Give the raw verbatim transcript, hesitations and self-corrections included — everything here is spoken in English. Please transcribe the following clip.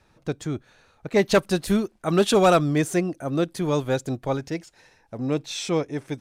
Chapter two. Okay, chapter two. I'm not sure what I'm missing. I'm not too well versed in politics. I'm not sure if it's